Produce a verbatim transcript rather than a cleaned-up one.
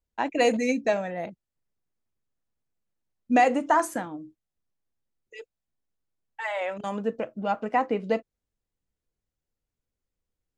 Acredita, mulher? Meditação. É o nome do, do aplicativo.